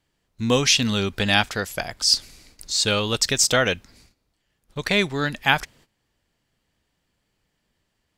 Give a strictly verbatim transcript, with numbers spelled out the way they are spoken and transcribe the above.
motion loop in After Effects. So let's get started. Okay, we're in After